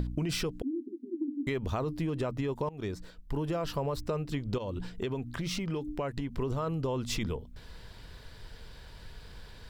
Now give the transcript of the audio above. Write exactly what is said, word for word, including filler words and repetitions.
উনিশশো ভারতীয় জাতীয় কংগ্রেস প্রজা সমাজতান্ত্রিক দল এবং কৃষি লোক পার্টি প্রধান দল ছিল।